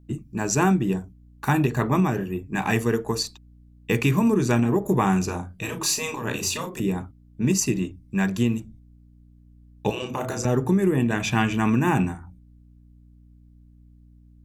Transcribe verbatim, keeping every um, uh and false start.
na Zambia kandi ekagwa amariri na Ivory Coast. Ekiha omu ruzaana rw'okubanza erikushingura Ethiopia, Misiri na Guinea. Omu mpaka za rukumi rwenda nshanju na munaana